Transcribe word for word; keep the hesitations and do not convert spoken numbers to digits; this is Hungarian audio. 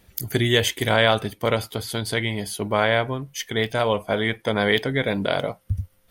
Frigyes király állt egy parasztasszony szegényes szobájában, s krétával felírta nevét a gerendára.